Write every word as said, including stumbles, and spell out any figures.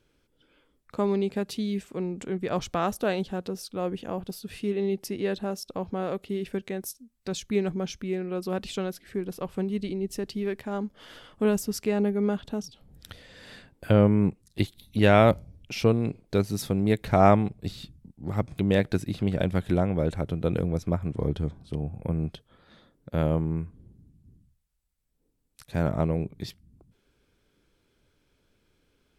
kommunikativ und irgendwie auch Spaß du eigentlich hattest, glaube ich auch, dass du viel initiiert hast, auch mal, okay, ich würde gerne das Spiel nochmal spielen oder so, hatte ich schon das Gefühl, dass auch von dir die Initiative kam oder dass du es gerne gemacht hast? Ähm, ich, ja, schon, dass es von mir kam. Ich habe gemerkt, dass ich mich einfach gelangweilt hatte und dann irgendwas machen wollte, so, und ähm, keine Ahnung, ich